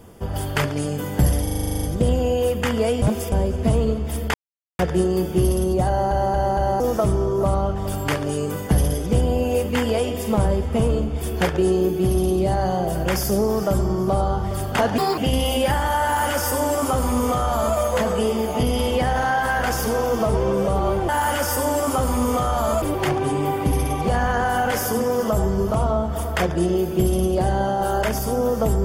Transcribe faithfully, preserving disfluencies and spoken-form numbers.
maybe I fight pain حبيبي يا الله يا من alleviates my pain حبيبي يا رسول الله حبيبي يا رسول الله حبيبي يا رسول الله يا رسول الله حبيبي يا رسول الله حبيبي يا رسول الله